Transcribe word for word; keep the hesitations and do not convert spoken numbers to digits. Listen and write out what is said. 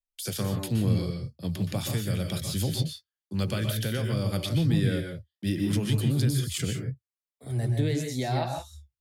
ça fait un pont, euh, un pont parfait vers la partie vente. On a parlé tout à l'heure euh, rapidement, mais, euh, mais aujourd'hui, comment vous êtes structuré ? On a deux S D R.